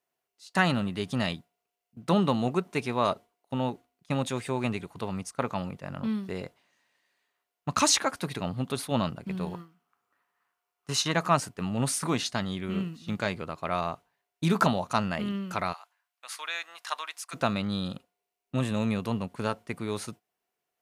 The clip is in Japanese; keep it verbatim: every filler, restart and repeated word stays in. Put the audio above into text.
したいのにできない、どんどん潜っていけばこの気持ちを表現できる言葉見つかるかもみたいなのって、まあ、歌詞書く時とかも本当にそうなんだけど、うん、でシーラカンスってものすごい下にいる深海魚だから、うん、いるかも分かんないから、うん、それにたどり着くために文字の海をどんどん下っていく様子っ